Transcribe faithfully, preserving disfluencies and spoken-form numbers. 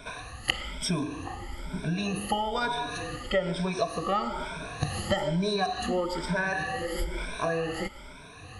to lean forward, getting his weight off the ground, that knee up towards his head.